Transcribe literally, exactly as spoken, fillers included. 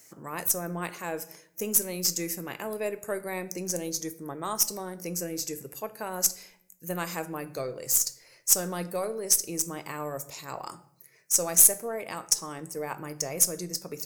right? So I might have things that I need to do for my Elevated program, things that I need to do for my mastermind, things that I need to do for the podcast. Then I have my go list. So my go list is my hour of power. So I separate out time throughout my day. So I do this probably